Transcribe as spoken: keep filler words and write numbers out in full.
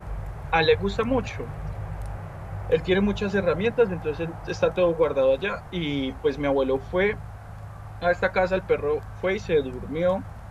A él le gusta mucho. Él tiene muchas herramientas, entonces está todo guardado allá. Y pues mi abuelo fue a esta casa, el perro fue y se durmió.